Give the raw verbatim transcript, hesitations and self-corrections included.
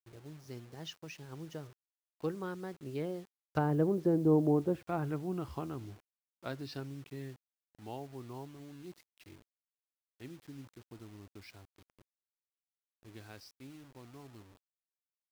پهلوون زندهش باشه همونجا. گل محمد میگه پهلوون زنده و مردش پهلوون خانمو. بعدش هم این که ما و ناممون یه تیکه نمیتونیم که خودمون رو دو شب بکنیم. اگه هستیم با ناممون